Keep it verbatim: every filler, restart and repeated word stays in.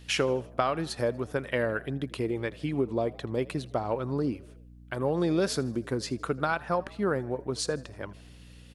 Shove bowed his head with an air indicating that he would like to make his bow and leave, and only listened because he could not help hearing what was said to him.